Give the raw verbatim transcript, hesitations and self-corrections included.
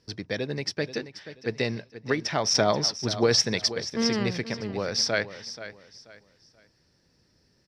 a bit better than expected, but then retail sales was worse than expected, significantly worse. So